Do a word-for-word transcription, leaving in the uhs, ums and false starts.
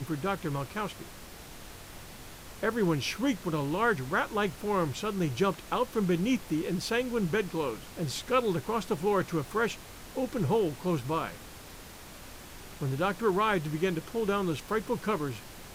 for Doctor Malkowski. Everyone shrieked when a large rat-like form suddenly jumped out from beneath the ensanguined bedclothes and scuttled across the floor to a fresh, open hole close by. When the doctor arrived and began to pull down those frightful covers,